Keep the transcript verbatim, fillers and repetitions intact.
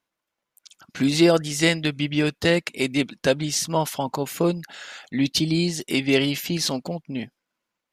Plusieurs dizaines de bibliothèques et d'établissements francophones l'utilisent et vérifient son contenu.